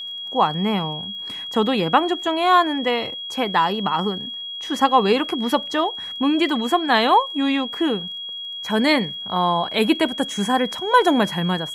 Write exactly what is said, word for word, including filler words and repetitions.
왔네요. 저도 예방접종해야 하는데 제 나이 마흔. 주사가 왜 이렇게 무섭죠? 뭉디도 무섭나요? 유유크. 저는 어, 아기 때부터 주사를 정말 정말 잘 맞았어요.